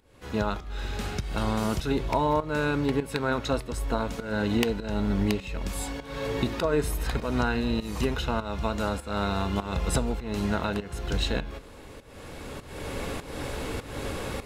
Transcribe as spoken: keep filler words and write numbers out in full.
Ja. Czyli one mniej więcej mają czas dostawy jeden miesiąc. I to jest chyba największa wada za zamówień na AliExpressie.